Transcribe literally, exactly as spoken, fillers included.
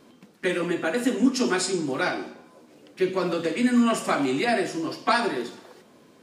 Pero me parece mucho más inmoral que cuando te vienen unos familiares, unos padres,